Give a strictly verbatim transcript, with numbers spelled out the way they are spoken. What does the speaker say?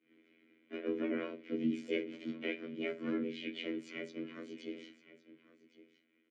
Overall, for these six, feedback on the Apple restrictions has been positive.